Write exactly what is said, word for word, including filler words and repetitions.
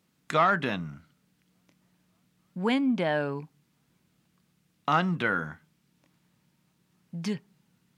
garden, window, under, d,